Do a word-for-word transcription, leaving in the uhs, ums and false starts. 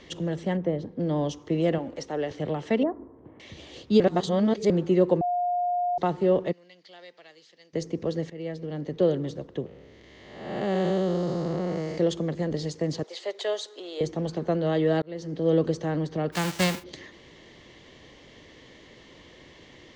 Los comerciantes nos pidieron establecer la feria y el paso nos ha emitido como espacio en un enclave para diferentes tipos de ferias durante todo el mes de octubre. Que los comerciantes estén satisfechos y estamos tratando de ayudarles en todo lo que está a nuestro alcance